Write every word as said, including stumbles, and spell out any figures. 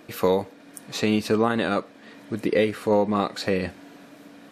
A four, so you need to line it up with the A four marks here.